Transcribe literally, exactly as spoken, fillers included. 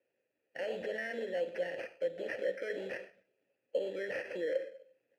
I generally like gas, but this record is oversteered.